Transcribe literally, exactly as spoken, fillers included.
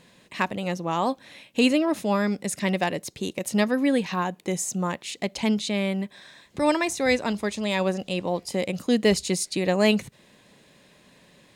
happening as well. Hazing reform is kind of at its peak. It's never really had this much attention. For one of my stories, unfortunately, I wasn't able to include this just due to length.